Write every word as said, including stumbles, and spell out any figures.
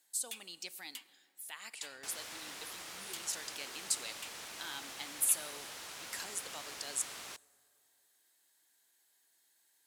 so many different factors, like when you, if you really start to get into it. Um, and so because the public does